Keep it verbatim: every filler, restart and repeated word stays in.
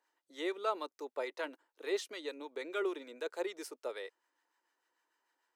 ಯೇವ್ಲಾ ಮತ್ತು ಪೈಠಣ್ ರೇಷ್ಮೆಯನ್ನು ಬೆಂಗಳೂರಿನಿಂದ ಖರೀದಿಸುತ್ತವೆ.